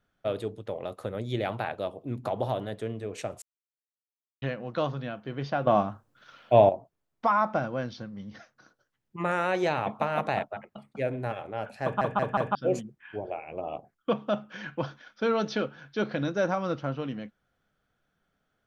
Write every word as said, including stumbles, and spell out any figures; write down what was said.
呃就不懂了，可能一两百个，嗯，搞不好那真就上千。哎，我告诉你啊，别被吓到啊，哦，八百万神明，妈呀，八百万！天呐，那太太太太神明，超出我来了。我所以说就就可能在他们的传说里面。